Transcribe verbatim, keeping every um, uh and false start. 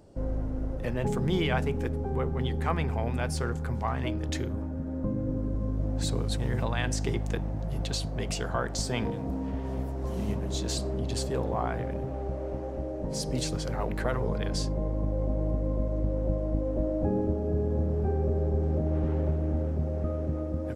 And then for me, I think that when you're coming home, that's sort of combining the two. So it's, you're in a landscape that it just makes your heart sing, and you know, it's just, you just feel alive and speechless at how incredible it is.